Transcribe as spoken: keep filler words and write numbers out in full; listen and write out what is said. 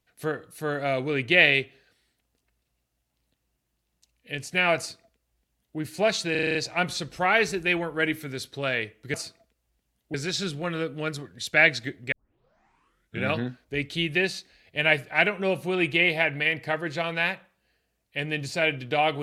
for for uh, Willie Gay. It's now it's we flushed this. I'm surprised that they weren't ready for this play because because this is one of the ones where Spags got, you know, mm-hmm. they keyed this, and I I don't know if Willie Gay had man coverage on that, and then decided to dog